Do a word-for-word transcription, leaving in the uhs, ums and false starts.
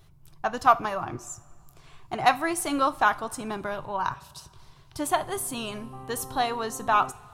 at the top of my lungs. And every single faculty member laughed. To set the scene, this play was about